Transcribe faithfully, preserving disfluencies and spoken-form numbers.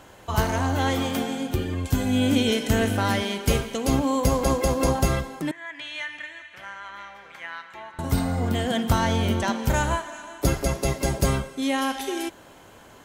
อะไรที่เธอใส่ติดตัวเนื้อเนียนหรือเปล่าอยากขอเข้าเดินไปจับพระอยากคิด